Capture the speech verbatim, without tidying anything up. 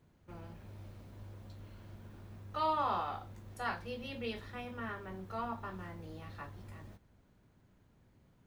ก็จากที่พี่บรีฟให้มามันก็ประมาณนี้อะค่ะพี่กัน